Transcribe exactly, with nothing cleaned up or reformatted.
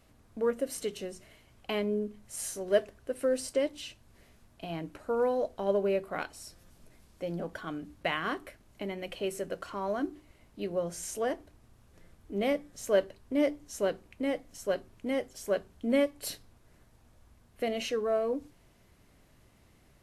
worth of stitches and slip the first stitch and purl all the way across. Then you'll come back, and in the case of the column, you will slip, knit, slip, knit, slip, knit, slip, knit, slip, knit, finish your row,